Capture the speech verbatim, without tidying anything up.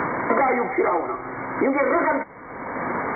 Kayup Firaun. Yung